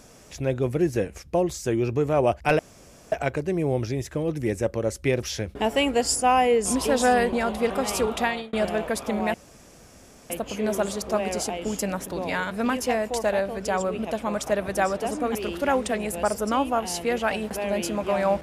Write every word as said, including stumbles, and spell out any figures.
Cznego w Rydze w Polsce już bywała, ale Akademię Łomżyńską odwiedza po raz pierwszy. Myślę, że nie od wielkości uczelni, nie od wielkości miasta powinno zależeć to, gdzie się pójdzie na studia. Wy macie cztery wydziały, my też mamy cztery wydziały, to zupełnie struktura uczelni jest bardzo nowa, świeża i studenci mogą ją